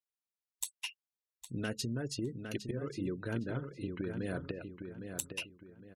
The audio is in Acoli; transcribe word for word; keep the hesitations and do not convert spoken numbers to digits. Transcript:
Naci naci kipito i Uganda dwe me adek.